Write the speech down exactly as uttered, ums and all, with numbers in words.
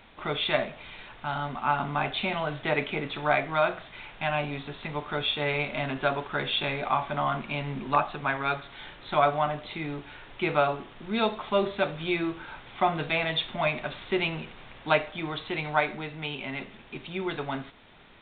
crochet. Um, uh, my channel is dedicated to rag rugs, and I use a single crochet and a double crochet off and on in lots of my rugs. So I wanted to give a real close-up view from the vantage point of sitting like you were sitting right with me, and it, if you were the one